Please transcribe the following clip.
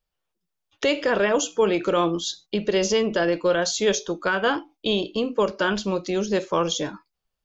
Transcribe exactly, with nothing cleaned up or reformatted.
Té carreus policroms i presenta decoració estucada i importants motius de forja.